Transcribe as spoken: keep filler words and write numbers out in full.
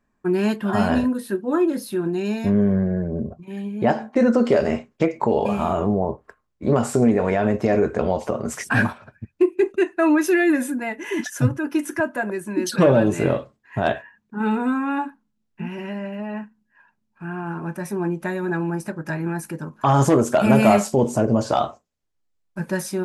ね、トレーニンはい。グすごいですようね。ん。やねってる時はね、結構、あー、ええもう、今すぐにでもやめてやるって思ってたんですけど。面白いですね。相当きつかったんですね、それそうなんはね。ですよ。はい。ああ、ええああ、私も似たような思いしたことありますけど、ああ、そうですか。なんかスへえ、ポーツされてました？私